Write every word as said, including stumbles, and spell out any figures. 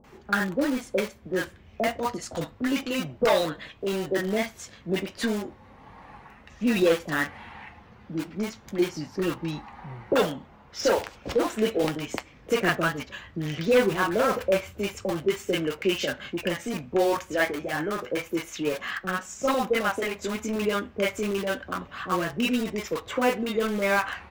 And when this, this airport is completely done in the next maybe two few years time, this place is going to be boom. So don't sleep on this. Take advantage. Here we have a lot of estates on this same location. You can see boards right there. There are a lot of estates here, and some of them are selling twenty million, thirty million. Um, and we're giving you this for twelve million naira